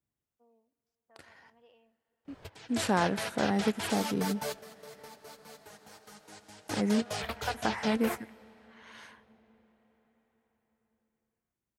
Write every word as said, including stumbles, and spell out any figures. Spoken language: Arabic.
طب هتعملي ايه؟ مش عارفة، أنا عايزاكي تساعديني. عايزين نفكر في حاجة كده.